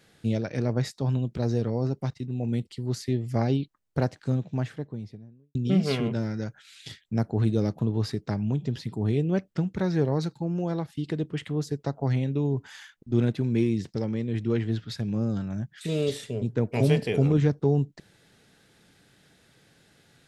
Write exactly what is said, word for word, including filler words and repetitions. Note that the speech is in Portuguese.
E ela, ela vai se tornando prazerosa a partir do momento que você vai praticando com mais frequência, né? No início Uhum. da, da, na corrida lá, quando você está muito tempo sem correr, não é tão prazerosa como ela fica depois que você está correndo durante um mês, pelo menos duas vezes por semana, né? Sim, sim, Então, com como, como eu certeza. já estou